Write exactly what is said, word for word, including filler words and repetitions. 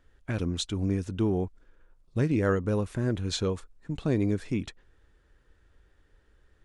Adam still near the door, Lady Arabella found herself complaining of heat.